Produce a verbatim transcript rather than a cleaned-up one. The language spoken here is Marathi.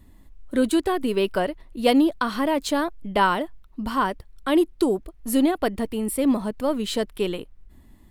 ऋजुता दिवेकर यांनी आहाराच्या डाळ, भात आणि तूप जुन्या पद्धतींचे महत्त्व विशद केले.